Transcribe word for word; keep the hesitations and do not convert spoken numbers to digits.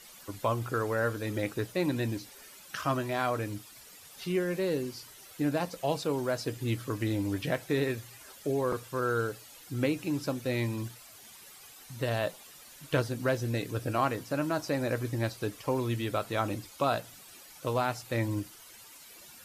or bunker or wherever they make their thing, and then is coming out and here it is. You know, that's also a recipe for being rejected or for making something that doesn't resonate with an audience. And I'm not saying that everything has to totally be about the audience, but the last thing